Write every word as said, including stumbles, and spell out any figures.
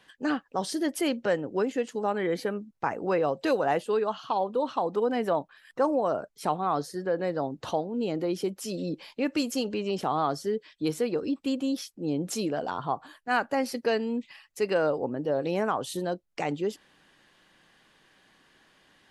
那老师的这本文学厨房的人生百味哦，对我来说有好多好多那种跟我小黄老师的那种童年的一些记忆，因为毕竟毕竟小黄老师也是有一滴滴年纪了啦哈。那但是跟这个我们的林妍老师呢，感觉